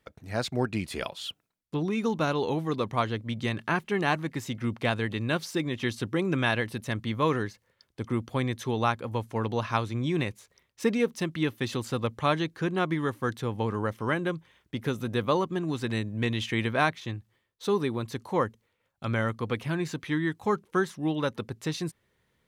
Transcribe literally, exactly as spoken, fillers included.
has more details. The legal battle over the project began after an advocacy group gathered enough signatures to bring the matter to Tempe voters. The group pointed to a lack of affordable housing units. City of Tempe officials said the project could not be referred to a voter referendum because the development was an administrative action, so they went to court. A Maricopa County Superior Court first ruled that the petitions